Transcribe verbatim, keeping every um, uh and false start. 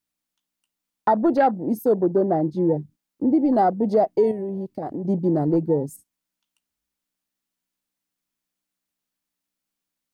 Abuja bụ isi obodo Naịjirịa. Ndị bi n'Abuja erughị ka ndị bi na Lagos.